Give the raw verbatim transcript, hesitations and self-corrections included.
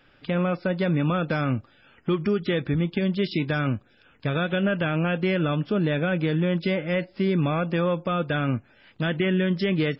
Kiang la sa ja mi ma dang, lu du je pi mi kyun ji shi dang, ja ga na da nga de lam su le ga ge luen je et si ma de o pa dang, nga de luen je ge